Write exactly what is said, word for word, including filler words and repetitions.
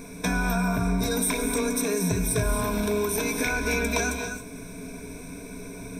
Eu sunt tot ce zicea, muzica din viață.